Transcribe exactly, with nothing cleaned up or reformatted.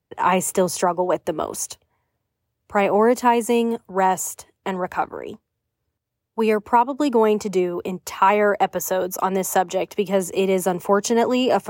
I still struggle with the most. Prioritizing rest and recovery. We are probably going to do entire episodes on this subject because it is unfortunately a,